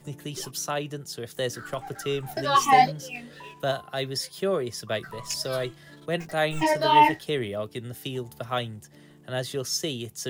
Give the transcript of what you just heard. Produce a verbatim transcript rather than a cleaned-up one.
technically subsidence or if there's a proper term for these things, but I was curious about this, so I went down to the River Ceiriog in the field behind, and as you'll see, it's a